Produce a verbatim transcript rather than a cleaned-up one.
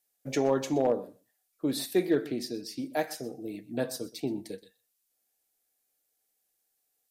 George Morland, whose figure pieces he excellently mezzo-tinted.